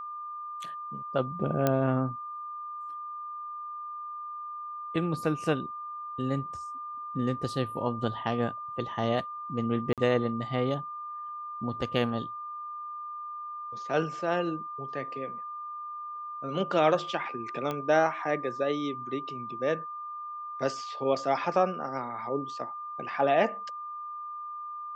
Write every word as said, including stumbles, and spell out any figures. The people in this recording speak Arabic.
طب آه، ايه المسلسل اللي انت اللي انت شايفه افضل حاجة في الحياة من البداية للنهاية، متكامل؟ مسلسل متكامل. أنا ممكن أرشح الكلام ده حاجة زي بريكنج باد، بس هو صراحة أنا هقول بصراحة الحلقات